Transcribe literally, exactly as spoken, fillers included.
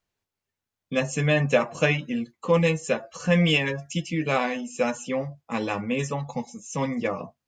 La semaine d'après, il connaît sa première titularisation à la maison consoniale.